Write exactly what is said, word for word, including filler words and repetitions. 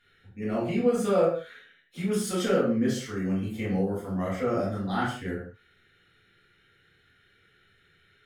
You know, he was a he was such a mystery when he came over from Russia, and then last year